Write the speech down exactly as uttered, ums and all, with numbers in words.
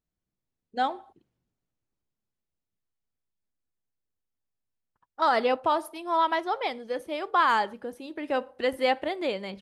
Não? Olha, eu posso enrolar mais ou menos. Eu sei o básico, assim, porque eu precisei aprender, né?